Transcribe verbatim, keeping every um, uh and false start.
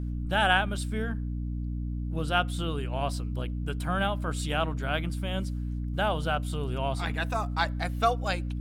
that atmosphere was absolutely awesome. Like, the turnout for Seattle Dragons fans, that was absolutely awesome. Like, I thought, I, I felt like